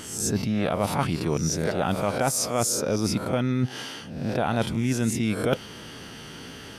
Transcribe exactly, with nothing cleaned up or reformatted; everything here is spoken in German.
die aber Fachidioten sind, die einfach das, was, also sie können, mit der Anatomie sind sie Götter,